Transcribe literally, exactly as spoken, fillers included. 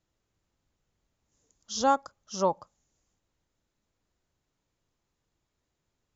жак жок